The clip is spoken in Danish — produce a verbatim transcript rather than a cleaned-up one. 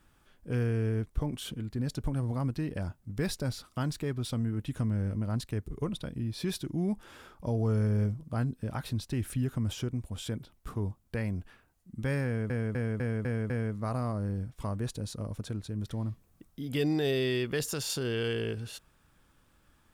Øh, punkt, eller det næste punkt her på programmet, det er Vestas-regnskabet, som jo de kom med, med regnskab onsdag i sidste uge, og øh, regn, øh, aktien steg fire komma sytten procent på dagen. Hvad øh, øh, øh, var der øh, fra Vestas at fortælle til investorerne? Igen, øh, Vestas... Øh